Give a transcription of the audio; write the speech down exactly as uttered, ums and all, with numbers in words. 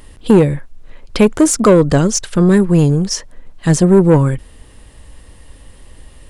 Here, take this gold dust from my wings as a reward.